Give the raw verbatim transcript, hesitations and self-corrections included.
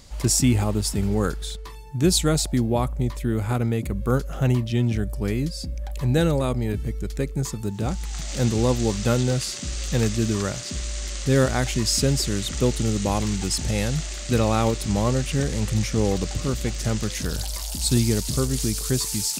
to see how this thing works. This recipe walked me through how to make a burnt honey ginger glaze, and then allowed me to pick the thickness of the duck and the level of doneness, and it did the rest. There are actually sensors built into the bottom of this pan that allow it to monitor and control the perfect temperature, so you get a perfectly crispy skin.